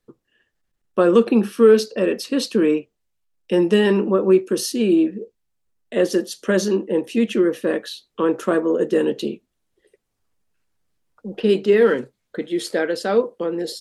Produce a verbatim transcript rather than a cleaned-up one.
by looking first at its history and then what we perceive as its present and future effects on tribal identity. Okay, Darren, could you start us out on this